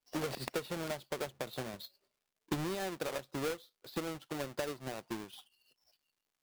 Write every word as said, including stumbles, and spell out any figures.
hi assisteixen unes poques persones, i n'hi ha entre bastidors sent uns comentaris negatius.